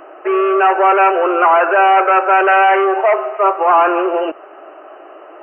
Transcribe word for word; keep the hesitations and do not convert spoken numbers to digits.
الذين ظلموا العذاب فلا يخفف عنهم